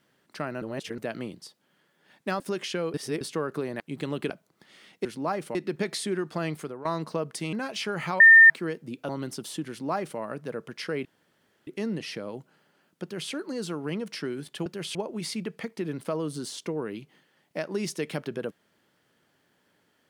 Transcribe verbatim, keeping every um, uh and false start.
trying to understand what that means. Now, Netflix show is historically, and you can look it up. There's life. It depicts Suter playing for the wrong club team. I'm not sure how accurate the elements of Suter's life are that are portrayed in the show, but there certainly is a ring of truth to what we see depicted in Fellows' story. At least it kept a bit of